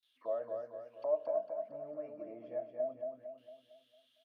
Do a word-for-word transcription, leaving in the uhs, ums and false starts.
cordas, falta nenhuma igreja onde